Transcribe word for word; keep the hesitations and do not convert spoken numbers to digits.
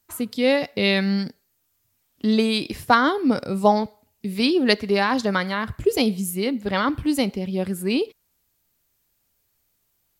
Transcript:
c'est que euh, les femmes vont vivre le T D A H de manière plus invisible, vraiment plus intériorisée.